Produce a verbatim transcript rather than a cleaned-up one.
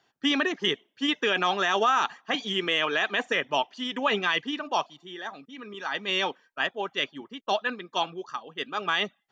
พี่ไม่ได้ผิดพี่เตือนน้องแล้วว่าให้อีเมลและเมสเสจบอกพี่ด้วยไงพี่ต้องบอกกี่ทีแล้วของพี่มันมีหลายเมลหลายโปรเจกต์อยู่ที่โต๊ะนั่นเป็นกองภูเขาเห็นบ้างไหม